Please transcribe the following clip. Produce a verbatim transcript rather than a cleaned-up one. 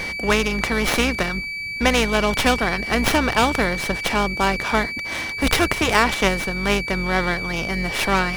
waiting to receive them. Many little children and some elders of childlike heart, who took the ashes and laid them reverently in the shrine.